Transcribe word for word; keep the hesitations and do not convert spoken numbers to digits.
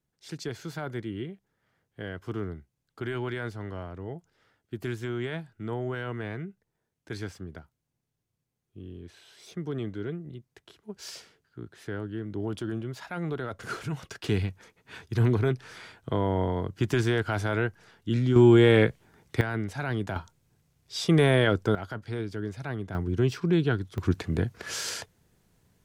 실제 수사들이 예, 부르는 그레고리안 성가로 비틀즈의 Nowhere Man 들으셨습니다. 이 신부님들은 이 특히 뭐 그 글쎄요, 여기 노골적인 좀 사랑 노래 같은 거는 어떻게 해? 이런 거는 어 비틀즈의 가사를 인류에 대한 사랑이다, 신의 어떤 아카페적인 사랑이다, 뭐 이런 식으로 얘기하기도 좀 그럴 텐데